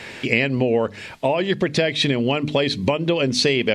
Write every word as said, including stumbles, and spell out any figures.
and more. All your protection in one place. Bundle and save at